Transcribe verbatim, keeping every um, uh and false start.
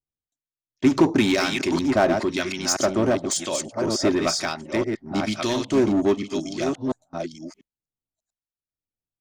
Ricoprì anche l'incarico di amministratore apostolico, sede vacante, di Bitonto e Ruvo di Puglia.